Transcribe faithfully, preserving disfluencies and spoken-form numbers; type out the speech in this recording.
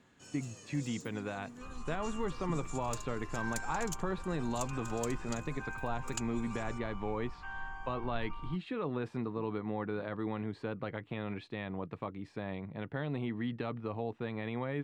dig too deep into that. That was where some of the flaws started to come. Like, I personally love the voice, and I think it's a classic movie bad guy voice, but, like, he should have listened a little bit more to everyone who said, like, I can't understand what the fuck he's saying. And apparently he redubbed the whole thing anyways.